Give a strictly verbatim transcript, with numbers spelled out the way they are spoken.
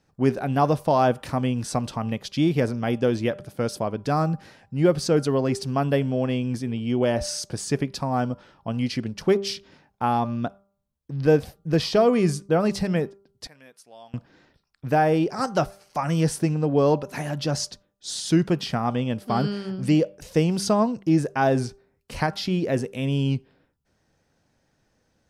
with another five coming sometime next year. He hasn't made those yet, but the first five are done. New episodes are released Monday mornings in the U S Pacific time on YouTube and Twitch. Um, the the show is, they're only ten, minute, ten minutes long. They aren't the funniest thing in the world, but they are just super charming and fun. Mm. The theme song is as catchy as any